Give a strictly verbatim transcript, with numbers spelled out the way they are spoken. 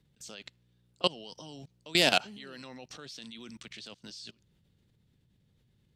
It's like, oh, well, oh, oh yeah, you're a normal person. You wouldn't put yourself in this situation.